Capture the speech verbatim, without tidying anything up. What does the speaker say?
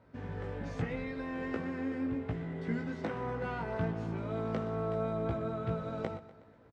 Sailing to the starlight sun.